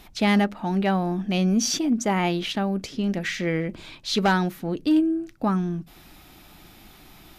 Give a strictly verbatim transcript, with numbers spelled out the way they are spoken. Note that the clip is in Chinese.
亲爱的朋友，您现在收听的是希望福音广